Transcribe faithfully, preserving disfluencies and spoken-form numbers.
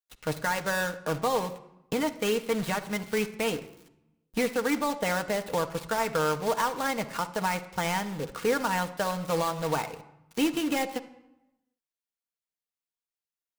prescriber, or both in a safe and judgment-free space. Your cerebral therapist or prescriber will outline a customized plan with clear milestones along the way, so you can get